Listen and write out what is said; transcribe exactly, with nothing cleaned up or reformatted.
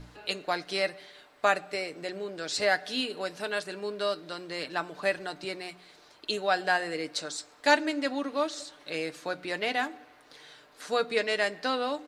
en cualquier parte del mundo, sea aquí o en zonas del mundo donde la mujer no tiene igualdad de derechos. Carmen de Burgos eh, fue pionera, fue pionera en todo.